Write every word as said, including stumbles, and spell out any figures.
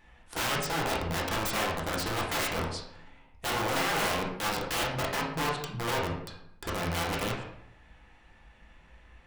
Freizeitig der Konzentration of questions, and learning as at the utmost brilliant to the negative.